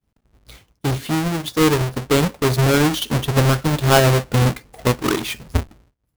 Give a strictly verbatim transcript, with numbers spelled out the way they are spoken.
A few years later, the bank was merged into the Mercantile Bank Corporation.